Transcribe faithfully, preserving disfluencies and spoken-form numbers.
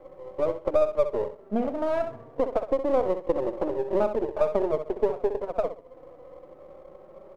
よろしくお願いします。メールが早速なんですけども、この雪祭り、開催の目的を教えてください。